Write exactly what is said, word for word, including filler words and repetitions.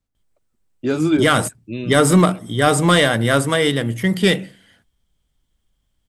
Yazı diyorsun. Yaz. Hmm. Yazma, yazma yani yazma eylemi. Çünkü